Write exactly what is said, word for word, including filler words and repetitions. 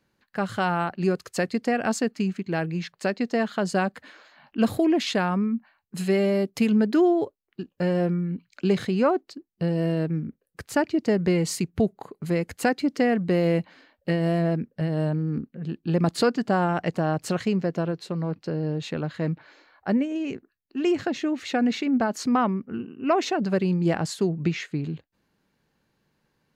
ככה להיות קצת יותר אסרטיבית, להרגיש קצת יותר חזק, לכו לשם ותלמדו um, לחיות um, קצת יותר בסיפוק, וקצת יותר ב... למצות את הצרכים ואת הרצונות שלכם. אני, לי חשוב שאנשים בעצמם, לא שהדברים יעשו בשביל.